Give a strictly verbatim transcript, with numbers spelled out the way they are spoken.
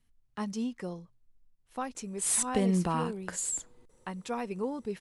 and eagle, fighting with tireless fury and driving all before